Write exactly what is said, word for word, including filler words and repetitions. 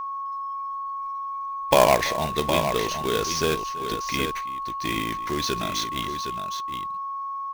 bars on the windows were set to keep the prisoners in.